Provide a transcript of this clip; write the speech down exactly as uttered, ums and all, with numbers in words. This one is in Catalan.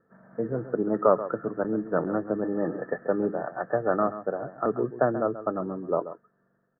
És el primer cop que s'organitza un esdeveniment d'aquesta mida a casa nostra al voltant del fenomen blog.